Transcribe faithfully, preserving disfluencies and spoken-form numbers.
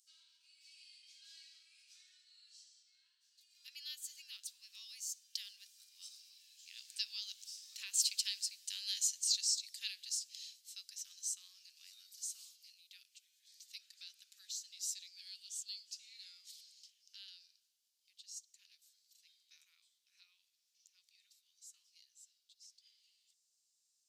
I mean, that's the thing, that's what we've always done with, well, you know, the, well, the past two times we've done this, it's just, you kind of just focus on the song and why you love the song, and you don't think about the person who's sitting there listening to you. Um, you just kind of think about how, how, how beautiful the song is, and just...